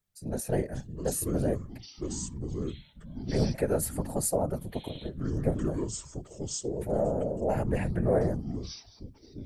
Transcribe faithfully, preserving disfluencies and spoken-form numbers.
ناس رايقة، ناس مزاج. ناس مزاج. ليهم كده صفات خاصة وعادات وتقاليد ليهم جامدة. كده صفات خاصة وعادات فالواحد بيحب إن هو وتقاليد.